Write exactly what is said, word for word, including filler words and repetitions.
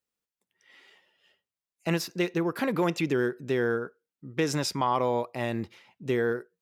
And it's, they, they were kind of going through their, their business model and their